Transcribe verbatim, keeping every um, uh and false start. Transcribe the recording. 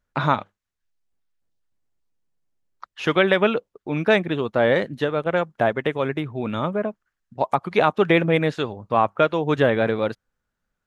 हाँ, sugar level उनका increase होता है जब अगर आप डायबिटिक ऑलरेडी हो ना, अगर आप बहु- आप- क्योंकि आप तो डेढ़ महीने से हो तो आपका तो हो जाएगा रिवर्स।